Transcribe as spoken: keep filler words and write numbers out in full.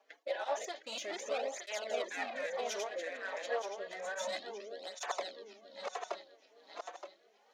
It also features Lily's family member, Georgia, Georgia,